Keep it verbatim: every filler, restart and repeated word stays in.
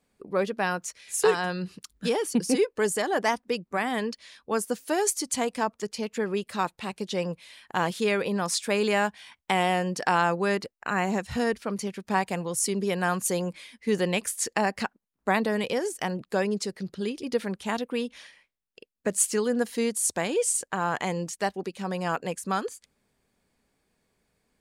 wrote about Soup. Um, yes, Soup. Brazella, that big brand, was the first to take up the Tetra Recart packaging uh, here in Australia. And uh, word I have heard from Tetra Pak, and we'll soon be announcing who the next uh, brand owner is, and going into a completely different category, but still in the food space. Uh, and that will be coming out next month.